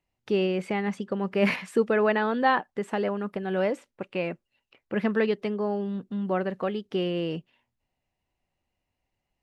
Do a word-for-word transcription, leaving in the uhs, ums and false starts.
que sean así como que súper buena onda, te sale uno que no lo es, porque, por ejemplo, yo tengo un, un border collie que